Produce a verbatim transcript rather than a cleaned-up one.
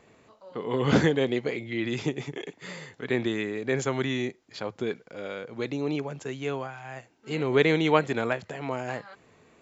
oh, the neighbour angry already. But then they then somebody shouted uh wedding only once a year what eh no wedding only once in a lifetime what